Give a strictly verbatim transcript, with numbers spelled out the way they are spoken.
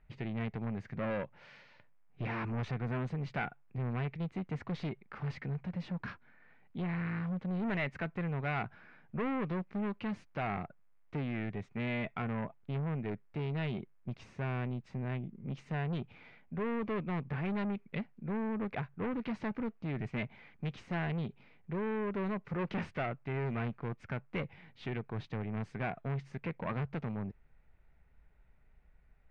一人いないと思うんですけど、いやー、申し訳ございませんでした。でもマイクについて少し詳しくなったでしょうか。いやー、本当に今ね、使ってるのが、ロードプロキャスターっていうですね、あの、日本で売っていないミキサーにつなぎ、ミキサーに、ロードのダイナミック、えロード、あ、ロードキャスタープロっていうですね、ミキサーに、ロードのプロキャスターっていうマイクを使って収録をしておりますが、音質結構上がったと思うんです。